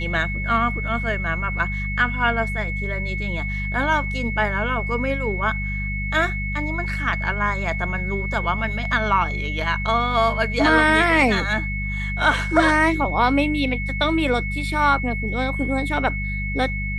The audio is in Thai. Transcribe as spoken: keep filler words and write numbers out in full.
มีมาคุณอ้อคุณอ้อเคยมาแบบว่าอ่ะพอเราใส่ทีละนิดอย่างเงี้ยแล้วเรากินไปแล้วเราก็ไม่รู้ว่าอ่ะอันนี้มันขาดอะไรอ่ะแต่มันรู้แต่ว่ามันไม่อร่อยอย่างเงี้ยเออมันมีอารมณ์นี้ด้วยไม่นะเออไม่ของอ้อไม่มีมันจะต้องมีรสที่ชอบไงคุณอ้วนคุณอ้วนชอบแบบรส